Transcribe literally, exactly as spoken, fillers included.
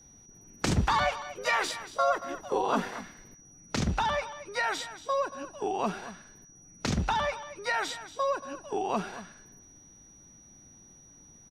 Ай, ешь! О! Ай, ешь! О! Ай, ешь! О!